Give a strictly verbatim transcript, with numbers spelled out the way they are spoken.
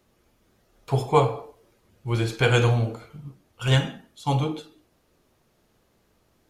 Pourquoi ? Vous espérez donc… rien, sans doute ?